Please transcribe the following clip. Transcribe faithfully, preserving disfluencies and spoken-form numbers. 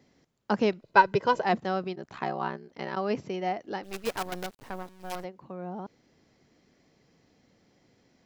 Okay, but because I've never been to Taiwan and I always say that like maybe I will love Taiwan more than Korea.